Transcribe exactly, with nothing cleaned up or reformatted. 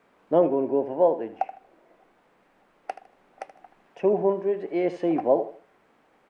Now I'm going to go for voltage. two hundred A C volt.